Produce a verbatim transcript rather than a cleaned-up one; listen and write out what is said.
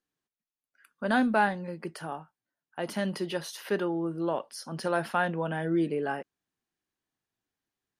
When I'm buying a guitar, I tend to just fiddle with lots until I find one I really like.